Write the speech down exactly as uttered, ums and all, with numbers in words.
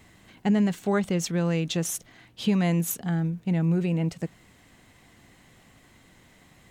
And then the fourth is really just humans, um, you know, moving into the